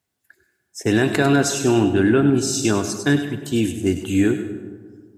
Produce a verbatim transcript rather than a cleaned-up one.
C'est l'incarnation de l'omniscience intuitive des dieux.